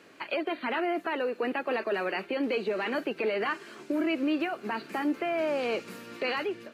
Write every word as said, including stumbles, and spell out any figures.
Es de Jarabe de Palo y cuenta con la colaboración de Jovanotti, que le da un ritmillo bastante pegadizo.